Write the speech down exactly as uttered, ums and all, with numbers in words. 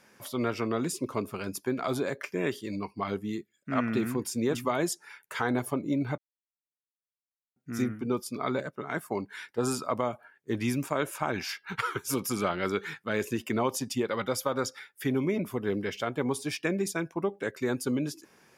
auf so einer Journalistenkonferenz bin. Also erkläre ich Ihnen nochmal, wie mhm. Update funktioniert. Ich weiß, keiner von Ihnen hat, mhm. Sie benutzen alle Apple iPhone. Das ist aber in diesem Fall falsch, sozusagen. Also war jetzt nicht genau zitiert, aber das war das Phänomen, vor dem der stand. Der musste ständig sein Produkt erklären, zumindest